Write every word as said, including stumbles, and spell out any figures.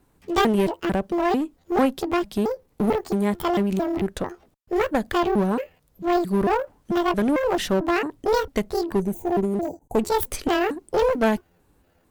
Daniel Arap Moi, Mwai Kibaki, Uhuru Kenyatta na William Ruto. Martha Karua, Waiguru na Gavana wa Shoba nĩ ateti ngũthi bũrũri-inĩ. Conjestina nĩ mũthaki